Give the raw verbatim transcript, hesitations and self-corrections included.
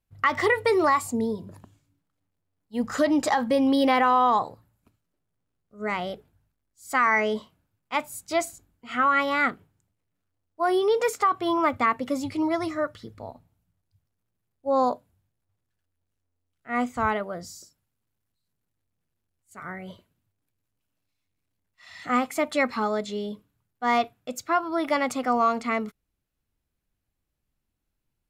I could have been less mean. You couldn't have been mean at all. Right. Sorry. That's just how I am. Well, you need to stop being like that because you can really hurt people. Well, I thought it was... Sorry. I accept your apology, but it's probably gonna take a long time.